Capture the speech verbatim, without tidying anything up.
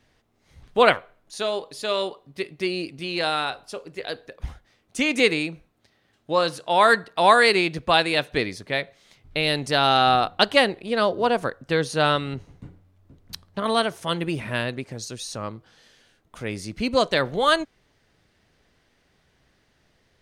Whatever. So, so the, the, the uh, so, the, uh, T. Diddy was R-rated by the F biddies, okay? And, uh, again, you know, whatever. There's, um, not a lot of fun to be had because there's some crazy people out there. One,